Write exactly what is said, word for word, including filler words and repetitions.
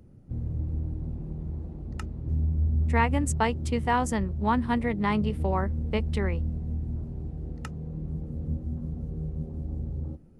Dragon Spike two thousand one hundred ninety-four, Victory.